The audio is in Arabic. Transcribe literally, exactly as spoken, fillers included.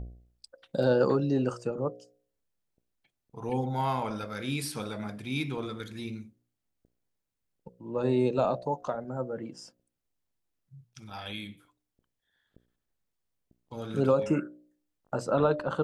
آه، قول لي الاختيارات. روما ولا باريس ولا مدريد ولا برلين؟ والله لا أتوقع إنها باريس. لعيب. قول لي دلوقتي طيب. أسألك آخر